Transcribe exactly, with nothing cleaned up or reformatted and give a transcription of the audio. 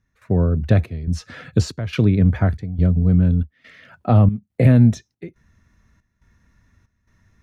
for decades, especially impacting young women. Um, and it,